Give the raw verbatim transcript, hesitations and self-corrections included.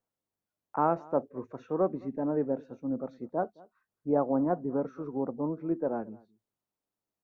Ha estat professora visitant a diverses universitats i ha guanyat diversos guardons literaris.